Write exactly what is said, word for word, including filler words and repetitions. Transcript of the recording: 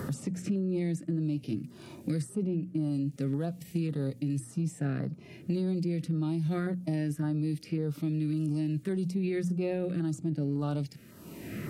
for sixteen years in the making. We're sitting in the Rep Theater in Seaside, near and dear to my heart as I moved here from New England thirty-two years ago, and I spent a lot of